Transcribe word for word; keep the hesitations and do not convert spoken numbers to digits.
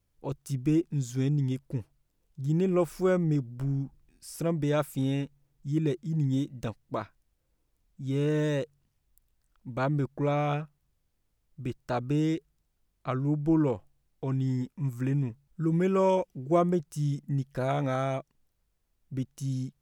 Otibe nzoin ninge kun gini lɔ́fuyɛ mebu sranbe afihɛ yɛlɛ iningɛ dankpa yɛɛ ba mekura betabe alobolɔ ɔni nvlenu. Lomelɔ gwamnati nikaa ŋa beti